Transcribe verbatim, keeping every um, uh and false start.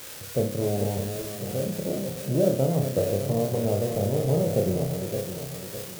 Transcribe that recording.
Pentru, pentru viața noastră, persoana bună, nu mănâncă din asta.